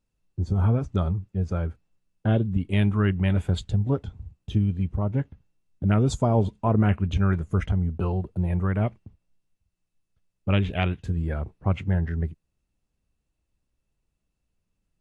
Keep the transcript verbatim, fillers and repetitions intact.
And so how that's done is I've added the Android manifest template to the project. And now this file is automatically generated the first time you build an Android app. But I just added it to the uh, project manager to make it